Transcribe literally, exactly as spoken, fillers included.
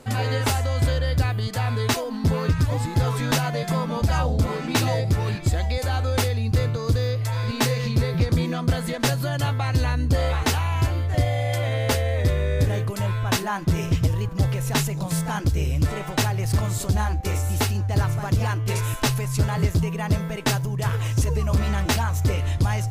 Me ha llevado a ser el capitán del convoy, o si dos ciudades como cowboy. Mire, se ha quedado en el intento de dile, gile, que mi nombre siempre suena parlante. Traigo en el parlante el ritmo que se hace constante, entre vocales consonantes, distintas las variantes. Profesionales de gran envergadura se denominan gangster, maestros